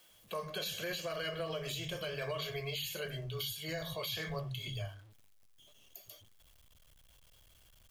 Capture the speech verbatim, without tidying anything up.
Poc després va rebre la visita del llavors ministre d'Indústria José Montilla.